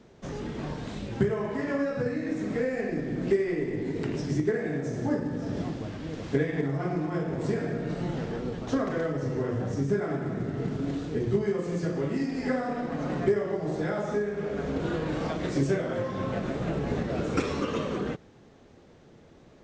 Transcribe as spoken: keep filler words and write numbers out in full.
Pero ¿qué le voy a pedir si creen que, si, si creen en las encuestas? ¿Creen que nos dan un nueve por ciento? Yo no creo en las encuestas, sinceramente. Estudio ciencia política, veo cómo se hace, sinceramente.